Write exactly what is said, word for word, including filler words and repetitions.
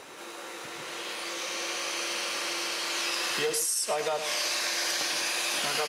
Yes, I got I got